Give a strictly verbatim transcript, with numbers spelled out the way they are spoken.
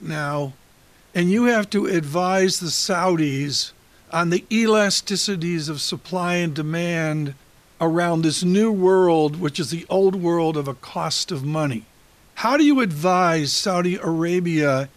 now, and you have to advise the Saudis on the elasticities of supply and demand around this new world, which is the old world of a cost of money. How do you advise Saudi Arabia